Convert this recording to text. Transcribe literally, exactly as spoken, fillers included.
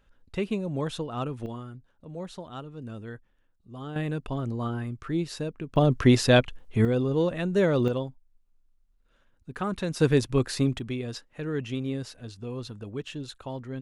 taking a morsel out of one, a morsel out of another, line upon line, precept upon precept, here a little and there a little. The contents of his book seemed to be as heterogeneous as those of the witch's cauldron